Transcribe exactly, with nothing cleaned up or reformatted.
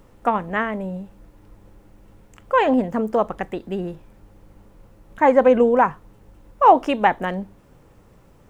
ก่อนหน้านี้ก็ยังเห็นทำตัวปกติดีใครจะไปรู้ล่ะว่าเอาคลิปแบบนั้น